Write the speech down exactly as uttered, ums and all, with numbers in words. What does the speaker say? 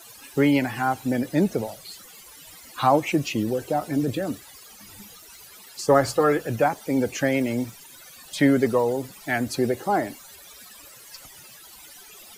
three and a half minute intervals. How should she work out in the gym? So I started adapting the training to the goal and to the client.